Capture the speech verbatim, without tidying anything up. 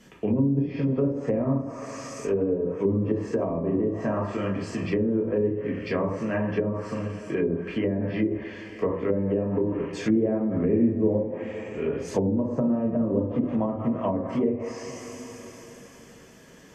Onun dışında seans e, öncesi, A B D seans öncesi General Electric, Johnson and Johnson, e, P and G, Procter and Gamble, üç M, Verizon, e, savunma sanayiden Lockheed Martin, R T X,